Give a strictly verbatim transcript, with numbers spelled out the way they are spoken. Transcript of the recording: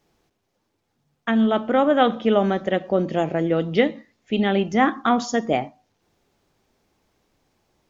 En la prova del quilòmetre contrarellotge finalitzà el setè.